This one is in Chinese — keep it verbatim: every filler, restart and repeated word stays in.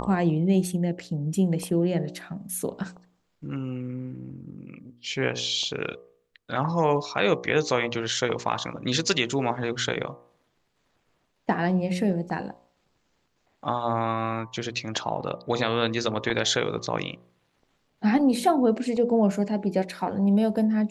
化于内心的平静的修炼的场所。嗯，确实。然后还有别的噪音，就是舍友发生的。你是自己住吗？还是有舍友？咋了？你的舍友咋了？嗯，就是挺吵的。我想问问你怎么对待舍友的噪音？啊，你上回不是就跟我说他比较吵了，你没有跟他